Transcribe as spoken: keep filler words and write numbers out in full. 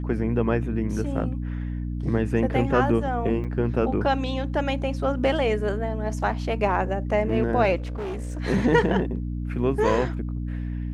coisa ainda mais linda, Sim. sabe? Mas é Você encantador, tem razão. é encantador. O caminho também tem suas belezas, né? Não é só a chegada, até meio né? poético isso. Filosófico.